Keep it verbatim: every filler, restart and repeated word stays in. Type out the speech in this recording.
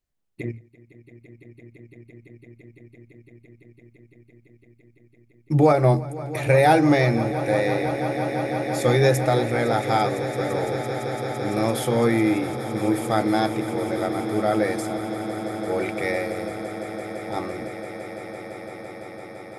Bueno, realmente soy de estar relajado, pero no soy muy fanático de la naturaleza porque am,